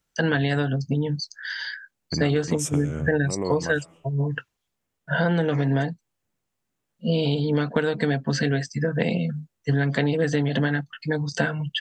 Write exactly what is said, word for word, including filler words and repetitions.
tan maleados los niños. O sea, No, ellos no se simplemente ve, hacen no las lo ven mal. cosas por... Ah, no lo ven mal. Y me acuerdo que me puse el vestido de, de Blancanieves de mi hermana porque me gustaba mucho.